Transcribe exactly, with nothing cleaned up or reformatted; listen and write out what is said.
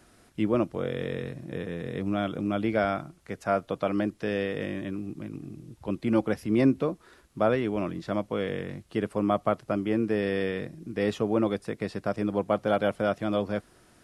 Y bueno, pues eh, es una, una liga que está totalmente en, en continuo crecimiento, ¿vale? Y bueno, el Insama pues quiere formar parte también de, de eso bueno que, se, que se está haciendo por parte de la Real Federación Andaluza.